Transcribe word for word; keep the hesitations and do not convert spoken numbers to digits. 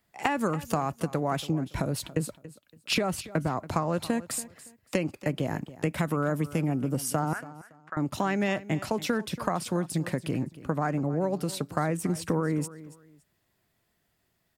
ever thought that the Washington Post is just about politics, think again. They cover everything under the sun, from climate and culture to crosswords and cooking, providing a world of surprising stories